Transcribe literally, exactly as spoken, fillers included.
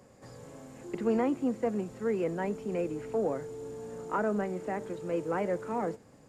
Between nineteen seventy-three and nineteen eighty-four, auto manufacturers made lighter cars